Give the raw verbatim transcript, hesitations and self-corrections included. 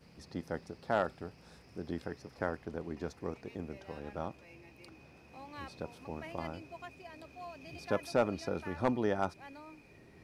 These defects of character, the defects of character that we just wrote the inventory about in steps four and five. And step seven says we humbly ask